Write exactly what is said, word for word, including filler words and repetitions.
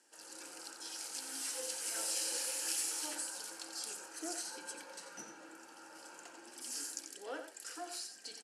Prostitute. What? Prostitute.